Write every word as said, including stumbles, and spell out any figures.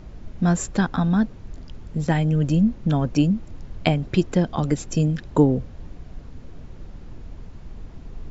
Mustaq Ahmad, Zainudin Nordin, and Peter Augustine Goh.